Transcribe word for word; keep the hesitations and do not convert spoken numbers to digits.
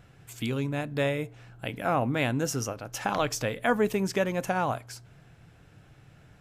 feeling that day, like, oh man, this is an italics day. Everything's getting italics.